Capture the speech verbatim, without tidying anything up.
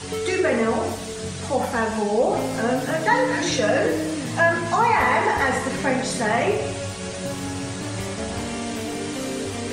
Do Benel, por favor, um, uh, don't cushion. Um, I am, as the French say.